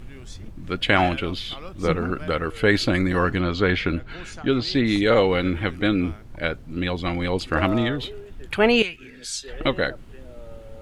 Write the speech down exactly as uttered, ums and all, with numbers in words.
the challenges that are that are facing the organization. You're the C E O and have been at Meals on Wheels for how many years? twenty-eight years. Okay.